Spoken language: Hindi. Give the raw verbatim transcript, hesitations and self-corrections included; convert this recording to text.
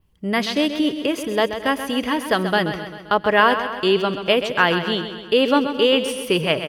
नशे की इस लत का सीधा संबंध अपराध एवं एच आई वी एवं एड्स से है।